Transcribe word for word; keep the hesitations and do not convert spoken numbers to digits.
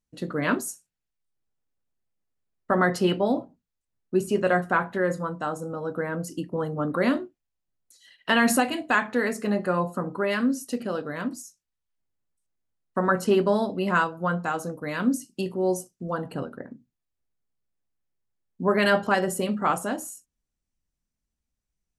to grams. From our table, we see that our factor is one thousand milligrams equaling one gram. And our second factor is going to go from grams to kilograms. From our table, we have one thousand grams equals one kilogram. We're going to apply the same process.